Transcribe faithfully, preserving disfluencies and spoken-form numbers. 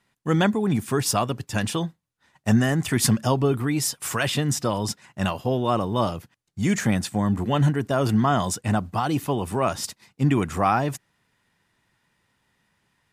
Remember when you first saw the potential? And then through some elbow grease, fresh installs, and a whole lot of love, you transformed one hundred thousand miles and a body full of rust into a drive